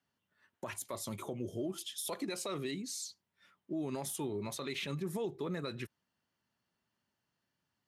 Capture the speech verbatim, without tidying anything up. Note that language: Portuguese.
participação aqui como host, só que dessa vez o nosso, nosso Alexandre voltou, né, da